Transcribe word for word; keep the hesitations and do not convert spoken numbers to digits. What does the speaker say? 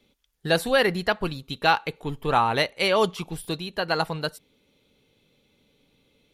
La sua eredità politica e culturale è oggi custodita dalla Fondazione